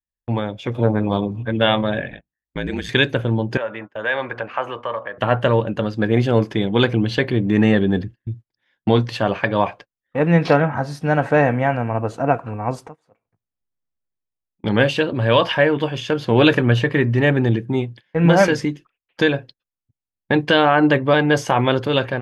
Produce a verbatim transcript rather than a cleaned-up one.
وما شكرا للمعلومة. انت ما, ما دي مشكلتنا في المنطقة دي، انت دايما بتنحاز لطرف. انت حتى لو انت ما سمعتنيش انا قلت ايه، بقول لك المشاكل الدينية بين الاتنين، ما قلتش على حاجة واحدة. يا ابني انت ليه حاسس ان انا فاهم؟ يعني ما انا بسألك، ما انا عايز تفسر. ما هي ما هي واضحة، هي وضوح الشمس، بقول لك المشاكل الدينية بين الاتنين. بس يا المهم. سيدي، طلع انت عندك بقى الناس عمالة تقول لك